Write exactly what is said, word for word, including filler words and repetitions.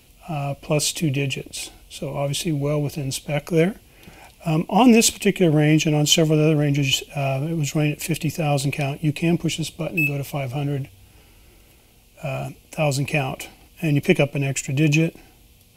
uh, plus two digits. So obviously well within spec there. Um, on this particular range and on several other ranges, uh, it was running at fifty thousand count. You can push this button and go to five hundred thousand uh, count, and you pick up an extra digit.